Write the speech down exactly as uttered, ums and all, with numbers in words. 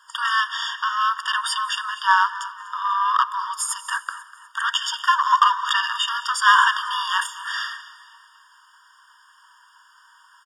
kterou si můžeme dát a pomoct si tak. Proč říkám o auře, že je to záhadný jev?